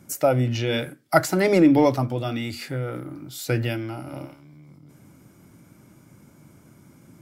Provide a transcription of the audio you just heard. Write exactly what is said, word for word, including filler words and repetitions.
staviť, že ak sa nemýlim, bolo tam podaných sedem